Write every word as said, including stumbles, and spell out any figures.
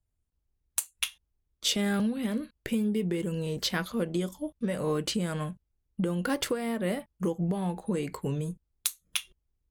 Ceng angwen piny bibedo ngec cako odiko me o otyeno dong ka twere ruk bongo koyo i komi.